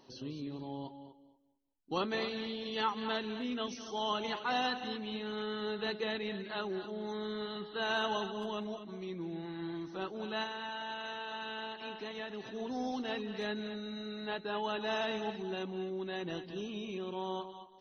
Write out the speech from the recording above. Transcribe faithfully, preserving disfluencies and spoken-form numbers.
بصيرا ومن يعمل من الصالحات من ذكر أو أنثى وهو مؤمن فأولئك يدخلون الجنة ولا يظلمون نقيرا